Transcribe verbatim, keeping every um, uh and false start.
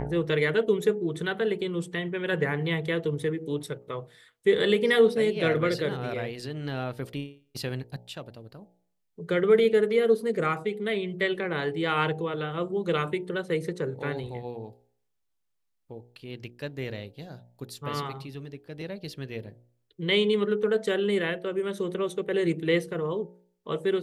से उतर गया था, तुमसे पूछना था लेकिन उस टाइम पे मेरा ध्यान नहीं आया क्या तुमसे भी पूछ सकता हूँ फिर, लेकिन यार उसने सही एक है यार, गड़बड़ वैसे कर ना दिया है। राइजन फिफ्टी सेवन, अच्छा बताओ बताओ। गड़बड़ ये कर दिया और उसने ग्राफिक ना इंटेल का डाल दिया आर्क वाला, अब वो ग्राफिक थोड़ा सही से चलता नहीं ओहो, है। ओके, दिक्कत दे रहा है क्या? कुछ स्पेसिफिक हाँ। चीज़ों में दिक्कत दे रहा है, किस में दे रहा है? नहीं नहीं मतलब थोड़ा चल नहीं रहा है, तो अभी मैं सोच रहा हूँ उसको पहले रिप्लेस करवाऊँ और फिर